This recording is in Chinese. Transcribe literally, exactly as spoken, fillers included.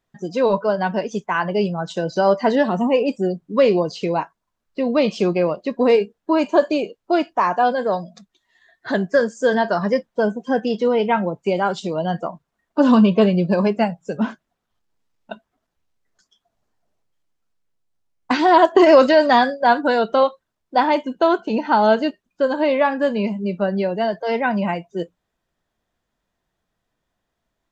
子，就我跟我男朋友一起打那个羽毛球的时候，他就好像会一直喂我球啊，就喂球给我，就不会不会特地不会打到那种很正式的那种，他就真是特地就会让我接到球的那种。不懂你跟你女朋友会这样子吗？啊，对，我觉得男男朋友都男孩子都挺好的，就真的会让这女女朋友这样的，都会让女孩子